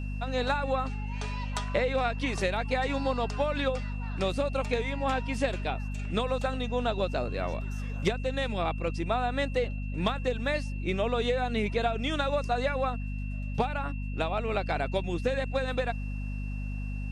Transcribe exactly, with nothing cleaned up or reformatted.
El agua, ellos aquí, ¿será que hay un monopolio? Nosotros que vivimos aquí cerca, no nos dan ninguna gota de agua. Ya tenemos aproximadamente más del mes y no lo llega ni siquiera ni una gota de agua para lavarlo la cara. Como ustedes pueden ver